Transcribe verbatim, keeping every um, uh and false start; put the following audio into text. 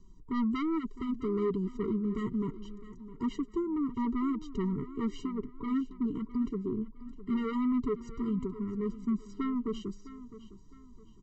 I very thank the lady for even that much. I should feel more obliged to her if she would grant me an interview and allow me to explain to her my sincere wishes.